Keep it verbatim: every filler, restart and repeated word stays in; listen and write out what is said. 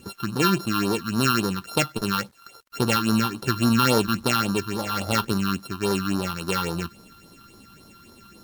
convey to you what you need and accepting it, so that you know, because you know deep down this is all helping you to where you want to go.